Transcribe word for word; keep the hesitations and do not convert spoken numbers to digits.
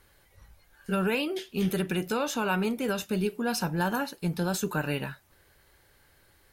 Lorraine interpretó solamente dos películas habladas en toda su carrera.